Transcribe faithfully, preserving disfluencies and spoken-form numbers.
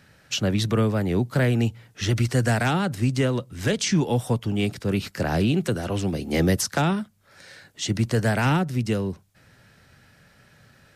vyzbrojovanie Ukrajiny, že by teda rád videl väčšiu ochotu niektorých krajín, teda rozumej Nemecka, že by teda rád videl